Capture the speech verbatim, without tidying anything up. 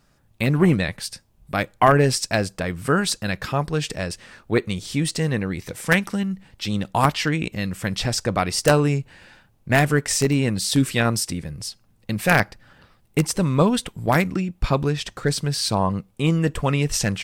and remixed by artists as diverse and accomplished as Whitney Houston and Aretha Franklin, Gene Autry and Francesca Battistelli, Maverick City and Sufjan Stevens. In fact, it's the most widely published Christmas song in the twentieth century.